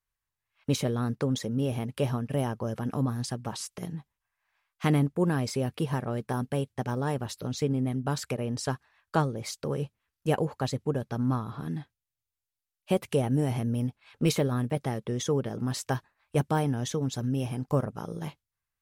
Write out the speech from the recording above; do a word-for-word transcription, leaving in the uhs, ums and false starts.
Michelin tunsi miehen kehon reagoivan omaansa vasten. Hänen punaisia kiharoitaan peittävä laivaston sininen baskerinsa kallistui ja uhkasi pudota maahan. Hetkeä myöhemmin Michelin vetäytyi suudelmasta ja painoi suunsa miehen korvalle.